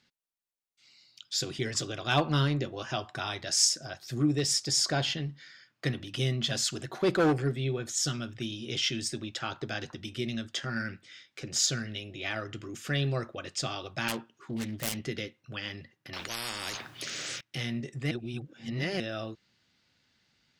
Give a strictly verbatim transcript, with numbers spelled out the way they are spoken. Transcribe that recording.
So here's a little outline that will help guide us uh, through this discussion. I'm going to begin just with a quick overview of some of the issues that we talked about at the beginning of term concerning the Arrow-Debreu framework, what it's all about, who invented it, when, and why. And then we will